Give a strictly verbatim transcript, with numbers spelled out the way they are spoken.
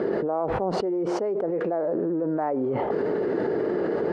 Là, enfoncer les sept avec la, le maille.